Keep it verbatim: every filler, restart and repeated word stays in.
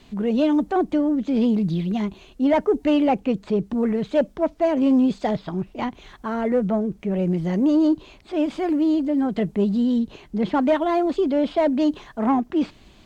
Il y a longtemps, il dit rien. Il a coupé la queue de ses poules, c'est pour faire une nuits à son chien. Ah, le bon curé, mes amis, c'est celui de notre pays, de Chamberlain aussi, de Chablis, rempli